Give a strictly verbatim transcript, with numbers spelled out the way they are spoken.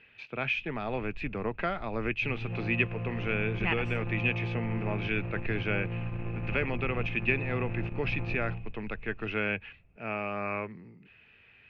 strašne málo vecí do roka, ale väčšinou sa to zíde potom, že, že do jedného týždňa, či som mal, že také, že dve moderovačky Deň Európy v Košiciach, potom také akože uh,